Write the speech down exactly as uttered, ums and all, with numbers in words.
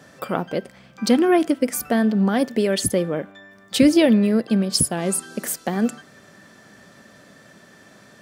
Crop it. Generative expand might be your saver. Choose your new image size, expand,